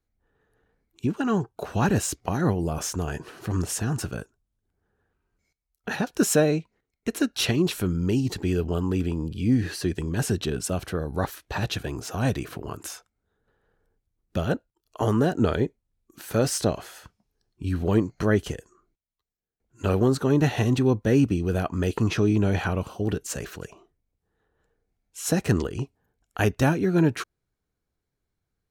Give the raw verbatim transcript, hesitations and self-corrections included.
You went on quite a spiral last night, from the sounds of it. I have to say, it's a change for me to be the one leaving you soothing messages after a rough patch of anxiety for once. But, on that note, first off, you won't break it. No one's going to hand you a baby without making sure you know how to hold it safely. Secondly, I doubt you're going to tr-